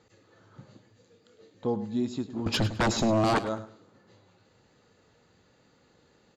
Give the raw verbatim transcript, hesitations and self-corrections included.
топ десять лучших песен мира